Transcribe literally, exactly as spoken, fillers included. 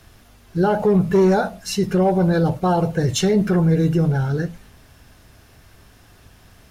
La contea si trova nella parte centro-meridionale